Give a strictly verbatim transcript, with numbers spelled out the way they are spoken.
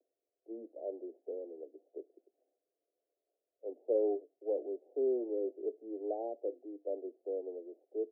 deep understanding of the Scriptures. And so what we're seeing is if you lack a deep understanding of the Scriptures,